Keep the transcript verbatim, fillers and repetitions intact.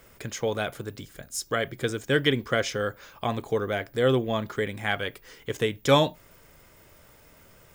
control that for the defense, right? Because if they're getting pressure on the quarterback, they're the one creating havoc. If they don't